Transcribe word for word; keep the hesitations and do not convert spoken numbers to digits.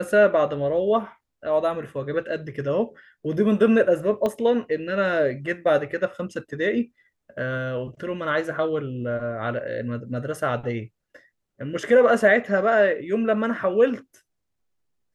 بس بعد ما اروح اقعد اعمل في واجبات قد كده اهو. ودي من ضمن الاسباب اصلا ان انا جيت بعد كده في خمسه ابتدائي. آه قلت لهم انا عايز احول آه على المد- مدرسه عاديه. المشكله بقى ساعتها بقى يوم لما انا حولت